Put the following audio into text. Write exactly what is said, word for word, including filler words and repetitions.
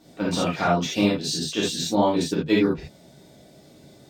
happens on college campuses just as long as the bigger